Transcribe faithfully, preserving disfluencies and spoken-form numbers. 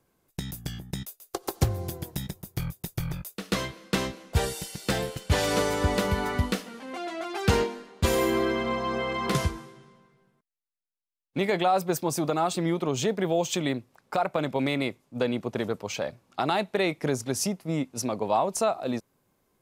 Nekaj glasbe smo si v današnjem jutru že privoščili, kar pa ne pomeni, da ni potrebe po še. A najprej k razglasitvi zmagovalca ali